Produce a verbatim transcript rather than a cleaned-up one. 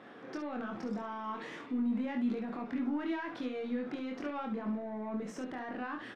Nato da un'idea di Lega Coop Liguria che io e Pietro abbiamo messo a terra